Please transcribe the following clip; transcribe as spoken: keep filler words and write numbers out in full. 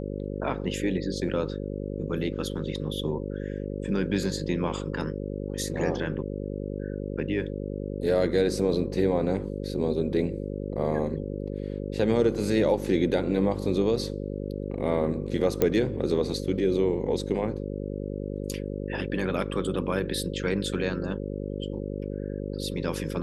Ach, nicht viel. Ich sitze gerade, überlege, was man sich noch so für neue Business-Ideen machen kann. Ein bisschen Geld Ja. rein. Bei dir? Ja, Geld ist immer so ein Thema, ne? Ist immer so ein Ding. Ähm, ich habe mir heute tatsächlich auch viele Gedanken gemacht und sowas. Ähm, wie war es bei dir? Also, was hast du dir so ausgemalt? Ja, ich bin ja gerade aktuell so dabei, ein bisschen traden zu lernen, ne? So, dass ich mir da auf jeden Fall